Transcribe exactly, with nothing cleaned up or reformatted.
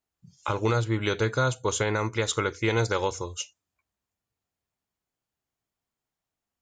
Algunas bibliotecas poseen amplias colecciones de gozos.